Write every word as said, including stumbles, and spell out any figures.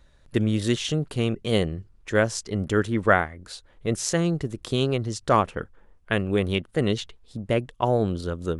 The musician came in, dressed in dirty rags, and sang to the king and his daughter, and when he had finished, he begged alms of them.